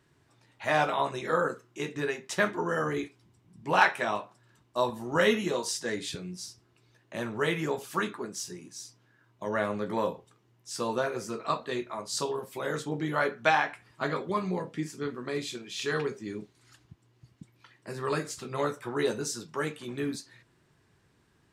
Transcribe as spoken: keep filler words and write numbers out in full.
had on the earth, it did a temporary blackout of radio stations and radio frequencies around the globe. So that is an update on solar flares. We'll be right back. I got one more piece of information to share with you as it relates to North Korea. This is breaking news.